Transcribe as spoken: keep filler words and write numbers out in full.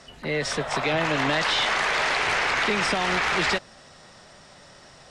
Yes, it's a game and match. King Song was down.